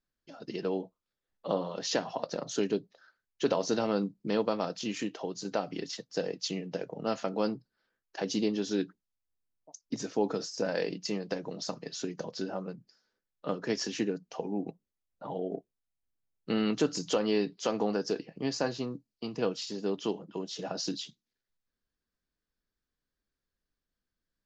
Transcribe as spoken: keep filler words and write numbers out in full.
也都呃下滑这样，所以就就导致他们没有办法继续投资大笔的钱在晶圆代工。那反观台积电就是一直 focus 在晶圆代工上面，所以导致他们呃可以持续的投入，然后嗯就只专业专攻在这里，因为三星、Intel 其实都做很多其他事情。